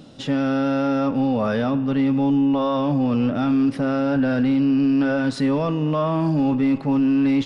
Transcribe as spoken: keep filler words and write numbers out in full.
يشاء ويضرب الله الأمثال للناس والله بكل